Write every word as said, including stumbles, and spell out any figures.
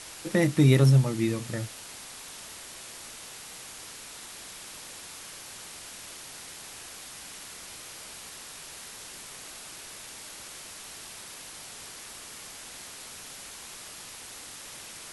Te despidieron, se me olvidó, creo.